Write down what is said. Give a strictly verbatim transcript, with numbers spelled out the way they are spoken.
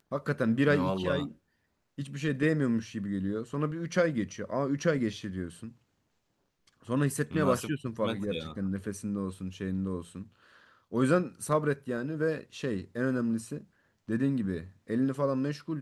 Hakikaten bir ay iki ay Vallahi. hiçbir şey değmiyormuş gibi geliyor. Sonra bir üç ay geçiyor. Aa üç ay geçti diyorsun. Sonra hissetmeye Nasip başlıyorsun farkı kısmet ya. gerçekten nefesinde olsun, şeyinde olsun. O yüzden sabret yani ve şey en önemlisi dediğin gibi elini falan meşgul